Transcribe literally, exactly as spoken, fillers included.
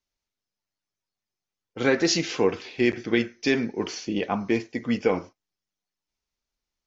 Rhedais i ffwrdd heb ddweud dim wrthi am beth ddigwyddodd.